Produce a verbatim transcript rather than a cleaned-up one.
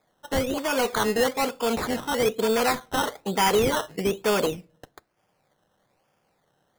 seguido lo cambió por consejo del primer actor Darío Vittori.